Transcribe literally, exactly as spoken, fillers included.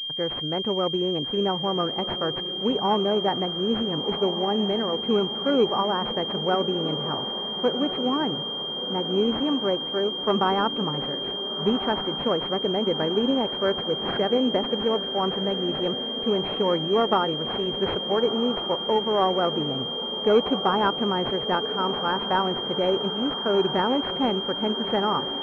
Doctors, mental well-being, and female hormone experts, we all know that magnesium is the one mineral to improve all aspects of well-being and health. But which one? Magnesium Breakthrough from Bioptimizers, the trusted choice recommended by leading experts with seven best-absorbed forms of magnesium to ensure your body receives the support it needs for overall well-being. Go to bioptimizers dot com slash balance today and use code balance ten for ten percent off.